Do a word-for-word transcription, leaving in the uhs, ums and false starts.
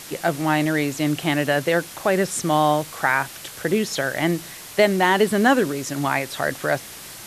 of wineries in Canada, they're quite a small craft producer. And then that is another reason why it's hard for us